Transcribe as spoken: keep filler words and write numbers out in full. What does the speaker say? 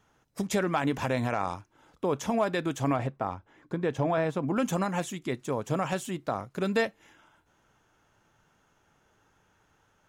국채를 많이 발행해라. 또 청와대도 전화했다. 근데 전화해서 물론 전화는 할 수 있겠죠. 전화할 수 있다. 그런데